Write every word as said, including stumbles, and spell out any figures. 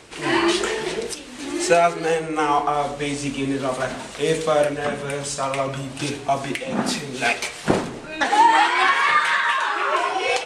Zelfs men nou are basic in it, like if I never saw a big I'll be acting like.